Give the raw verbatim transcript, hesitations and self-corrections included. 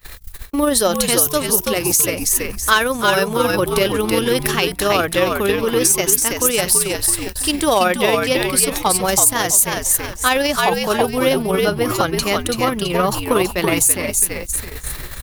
মোৰ যথেষ্ট ভোক লাগিছে আৰু মই মোৰ হোটেল ৰুমলৈ খাদ্য অৰ্ডাৰ কৰিবলৈ চেষ্টা কৰি আছো কিন্তু অৰ্ডাৰ দিয়াত কিছু সমস্যা আছে আৰু এই সকলোবোৰে মোৰ বাবে সন্ধিয়াটো বৰ নিৰস কৰি পেলাইছে